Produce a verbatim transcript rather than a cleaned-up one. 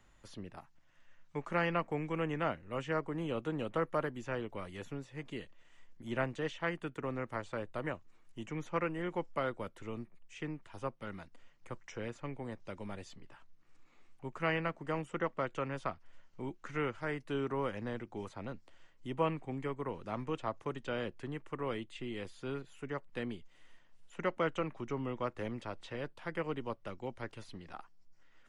습니다. 우크라이나 공군은 이날 러시아군이 여든여덟 발의 미사일과 육십삼 기의 이란제 샤이드 드론을 발사했다며 이 중 서른일곱 발과 드론 오십오 발만 격추에 성공했다고 말했습니다. 우크라이나 국영수력발전회사 우크르하이드로에네르고사는 이번 공격으로 남부 자포리자의 드니프로 에이치이에스 수력댐이 수력발전 구조물과 댐 자체에 타격을 입었다고 밝혔습니다.